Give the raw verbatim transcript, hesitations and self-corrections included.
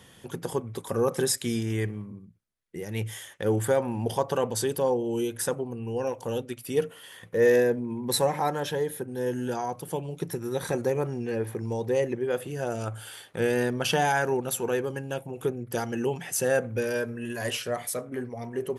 ممكن تاخد قرارات ريسكي يعني، وفيها مخاطرة بسيطة ويكسبوا من ورا القرارات دي كتير. أم، بصراحة أنا شايف إن العاطفة ممكن تتدخل دايما في المواضيع اللي بيبقى فيها أم، مشاعر وناس قريبة منك، ممكن تعمل لهم حساب أم، للعشرة، حساب لمعاملتهم.